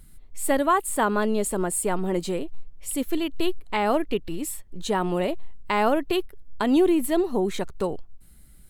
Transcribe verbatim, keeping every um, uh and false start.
सर्वात सामान्य समस्या म्हणजे सिफिलिटिक ॲओर्टिटिस, ज्यामुळे ॲओर्टिक अन्युरिझम होऊ शकतो.